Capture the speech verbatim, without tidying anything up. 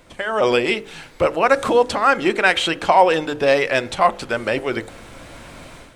momentarily, but what a cool time. You can actually call in today and talk to them, maybe with a